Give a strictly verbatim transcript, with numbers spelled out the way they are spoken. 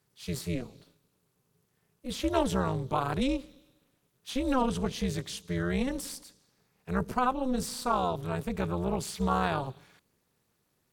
she's healed. She knows her own body. She knows what she's experienced, and her problem is solved. And I think of the little smile